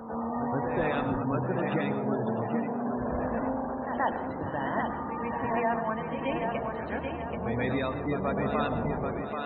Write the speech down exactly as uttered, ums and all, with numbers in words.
Let's say I'm as much of a gangster as possible. That's too bad. Maybe I don't want to date again. Maybe I'll see if I can find